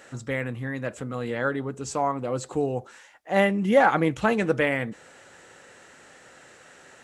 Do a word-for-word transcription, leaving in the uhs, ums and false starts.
band and hearing that familiarity with the song, that was cool. And yeah, I mean, playing in the band,